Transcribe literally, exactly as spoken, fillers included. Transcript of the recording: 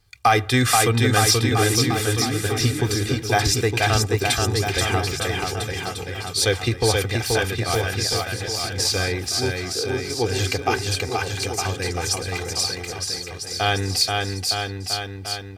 I do fundamentally believe that people do the best they can with the tools that they have. They have, they have, they have. So people often get offended by this and say, "Well, just get back, just get back, just get back." How they raise, and and and and and.